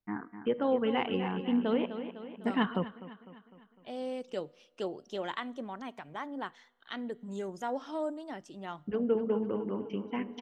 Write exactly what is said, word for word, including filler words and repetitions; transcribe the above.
tía tô với lại à, kinh tế ấy, rất là hợp. Ê, kiểu kiểu kiểu là ăn cái món này cảm giác như là ăn được nhiều rau hơn ấy nhờ chị nhờ. Đúng đúng đúng đúng đúng, chính xác.